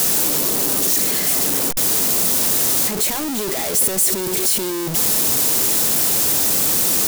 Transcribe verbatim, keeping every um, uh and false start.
I challenge you guys this week to